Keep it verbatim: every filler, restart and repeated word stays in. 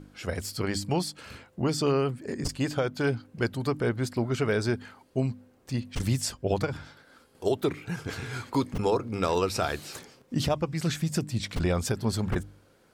Schweiz Tourismus. Urs, es geht heute, weil du dabei bist, logischerweise um die Schweiz, oder? Oder? Guten Morgen allerseits. Ich habe ein bisschen Schweizerdeutsch gelernt seit unserem